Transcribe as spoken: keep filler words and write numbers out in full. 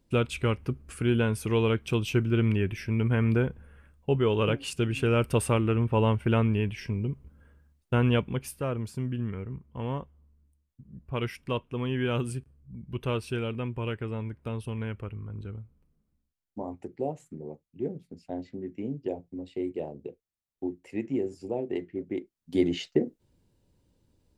çıkartıp freelancer olarak çalışabilirim diye düşündüm. Hem de hobi olarak işte bir şeyler tasarlarım falan filan diye düşündüm. Sen yapmak ister misin bilmiyorum ama paraşütle atlamayı birazcık bu tarz şeylerden para kazandıktan sonra yaparım bence ben. Mantıklı aslında, bak biliyor musun? Sen şimdi deyince aklıma şey geldi. Bu üç D yazıcılar da epey bir gelişti.